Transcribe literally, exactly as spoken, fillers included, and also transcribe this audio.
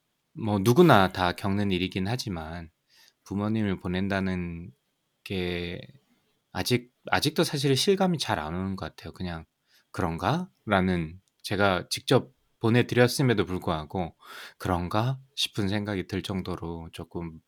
뭐 누구나 다 겪는 일이긴 하지만 부모님을 보낸다는 게 아직 아직도 사실 실감이 잘 안 오는 것 같아요. 그냥 '그런가?'라는 제가 직접 보내 드렸음에도 불구하고 '그런가?' 싶은 생각이 들 정도로 쪼끔